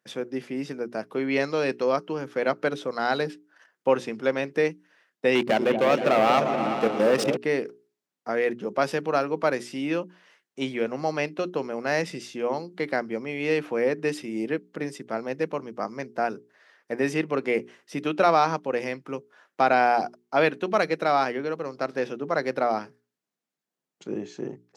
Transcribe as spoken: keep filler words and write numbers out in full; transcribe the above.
Eso es difícil, te estás cohibiendo de todas tus esferas personales por simplemente dedicarle todo al trabajo. Y te puedo decir que, a ver, yo pasé por algo parecido y yo en un momento tomé una decisión que cambió mi vida y fue decidir principalmente por mi paz mental. Es decir, porque si tú trabajas, por ejemplo, para, a ver, ¿tú para qué trabajas? Yo quiero preguntarte eso, ¿tú para qué trabajas? Sí, sí.